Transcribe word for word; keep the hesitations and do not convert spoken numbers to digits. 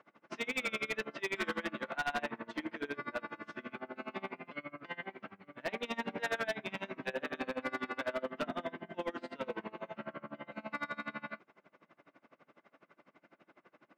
See the tear in your eye that you could not see. Hanging there, hanging there, you held on for so long.